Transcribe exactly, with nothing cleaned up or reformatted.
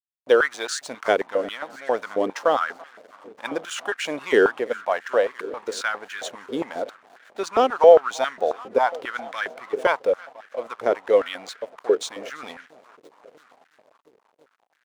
There exists in Patagonia more than one tribe, and the description here given by Drake of the savages whom he met does not at all resemble that given by Pigafetta of the Patagonians of Port Saint Julien.